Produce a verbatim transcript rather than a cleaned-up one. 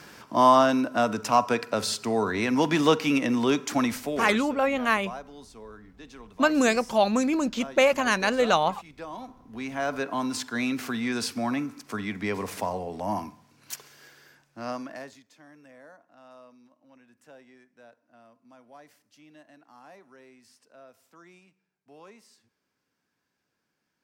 on uh, the topic of story, and we'll be looking in Luke twenty-four. ถ่ายรูปแล้วยังไงมันเหมือนกับของมึงที่มึงคิดเป๊ะขนาดนั้นเลยเหรอ If you don't, we have it on the screen for you this morning for you to be able to follow along. Um, as you turn there, um, I wanted to tell you that uh, my wife Gina and I raised uh, three boys.